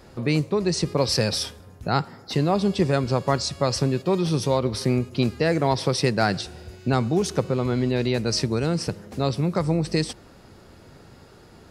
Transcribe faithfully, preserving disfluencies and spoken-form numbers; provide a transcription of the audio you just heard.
Bem, todo esse processo, tá? Se nós não tivermos a participação de todos os órgãos que integram a sociedade na busca pela melhoria da segurança, nós nunca vamos ter